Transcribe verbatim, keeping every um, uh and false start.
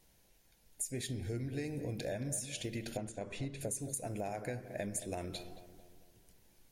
Zwischen Hümmling und Ems steht die Transrapid-Versuchsanlage Emsland.